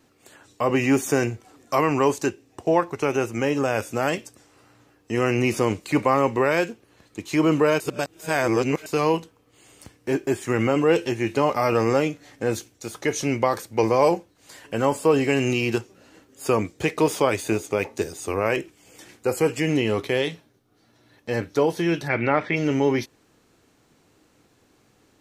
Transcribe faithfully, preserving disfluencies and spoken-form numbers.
I'll be using oven roasted pork, which I just made last night. You're going to need some Cubano bread. The Cuban bread is a episode. If you remember it, if you don't, I'll have a link in the description box below. And also, you're going to need some pickle slices like this, alright? That's what you need, okay? And if those of you have not seen the movie